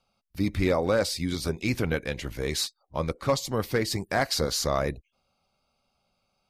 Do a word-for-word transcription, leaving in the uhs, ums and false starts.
V P L S uses an Ethernet interface on the customer-facing access side